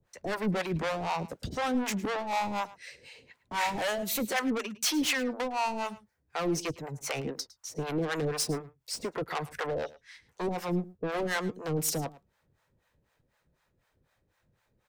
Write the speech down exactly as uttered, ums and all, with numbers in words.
everybody bra, the plunge bra, uh, fits everybody t-shirt bra. I always get them in sand, so you never notice them. Super comfortable. I love them. Wear them nonstop.